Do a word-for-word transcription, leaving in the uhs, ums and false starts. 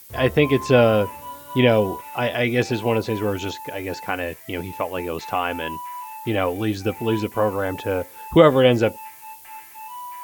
I think it's a, uh, you know, I, I guess it's one of those things where it's just, I guess, kind of, you know, he felt like it was time, and, you know, leaves the leaves the program to whoever it ends up